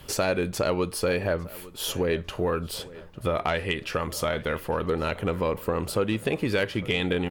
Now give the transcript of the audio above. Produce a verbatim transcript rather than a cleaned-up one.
Sideds, I would say, have swayed towards the I hate Trump side, therefore they're not going to vote for him. So do you think he's actually gained any